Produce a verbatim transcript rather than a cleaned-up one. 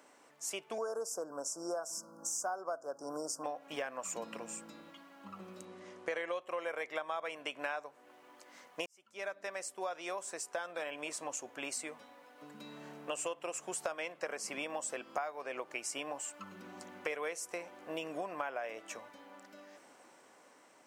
Si tú eres el Mesías, sálvate a ti mismo y a nosotros. Pero el otro le reclamaba indignado: ¿Ni siquiera temes tú a Dios estando en el mismo suplicio? Nosotros justamente recibimos el pago de lo que hicimos, pero éste ningún mal ha hecho.